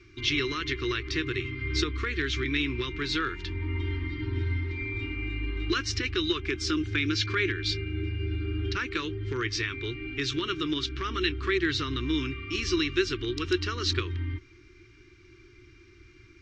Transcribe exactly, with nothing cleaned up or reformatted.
geological activity, so craters remain well preserved. Let's take a look at some famous craters. Tycho, for example, is one of the most prominent craters on the Moon, easily visible with a telescope.